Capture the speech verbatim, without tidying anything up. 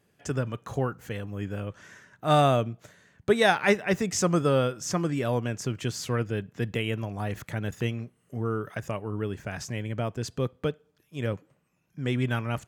to the McCourt family, though. Um, but yeah, I, I think some of the some of the elements of just sort of the the day in the life kind of thing were I thought were really fascinating about this book. But you know, maybe not enough